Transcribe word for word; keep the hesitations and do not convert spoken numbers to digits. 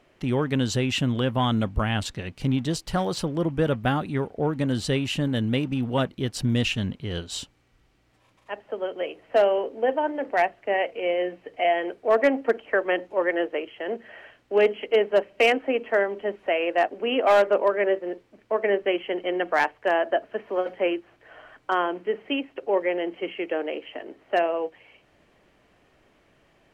the organization Live On Nebraska. Can you just tell us a little bit about your organization and maybe what its mission is? Absolutely. So Live On Nebraska is an organ procurement organization, which is a fancy term to say that we are the organiz- organization in Nebraska that facilitates um, deceased organ and tissue donation. So